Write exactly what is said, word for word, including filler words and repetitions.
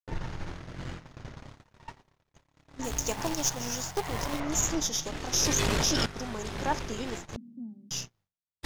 Нет, я, конечно же, жестоко, но ты меня не слышишь. Я прошу, включи игру Майнкрафт, ты ее не включишь.